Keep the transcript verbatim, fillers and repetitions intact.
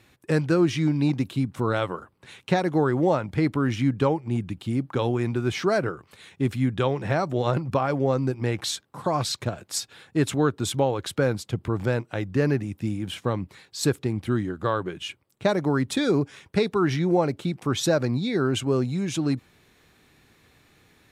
and those you need to keep forever. Category one, papers you don't need to keep go into the shredder. If you don't have one, buy one that makes crosscuts. It's worth the small expense to prevent identity thieves from sifting through your garbage. Category two, papers you want to keep for seven years will usually